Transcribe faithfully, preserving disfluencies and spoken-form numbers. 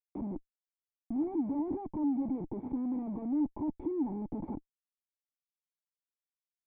ज्यादा कमजोरीहरूको सामना गर्नु कठिन भएको छ।